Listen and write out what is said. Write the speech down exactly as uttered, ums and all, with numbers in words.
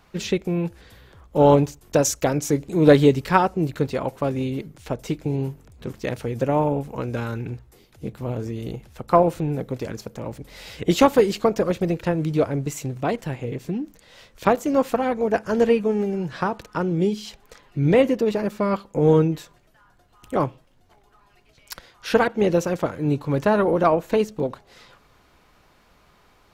schicken und das Ganze, oder hier die Karten, die könnt ihr auch quasi verticken. Drückt ihr einfach hier drauf und dann hier quasi verkaufen, dann könnt ihr alles verkaufen. Ich hoffe, ich konnte euch mit dem kleinen Video ein bisschen weiterhelfen. Falls ihr noch Fragen oder Anregungen habt an mich, meldet euch einfach und ja, schreibt mir das einfach in die Kommentare oder auf Facebook.